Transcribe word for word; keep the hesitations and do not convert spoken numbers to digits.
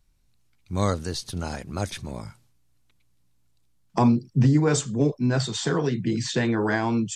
More of this tonight, much more. Um, the U S won't necessarily be staying around